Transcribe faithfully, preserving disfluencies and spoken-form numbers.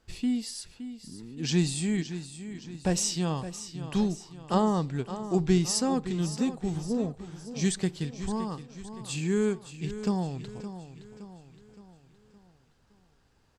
Fils, Jésus, patient, doux, humble, obéissant, que nous découvrons jusqu'à quel point Dieu est tendre.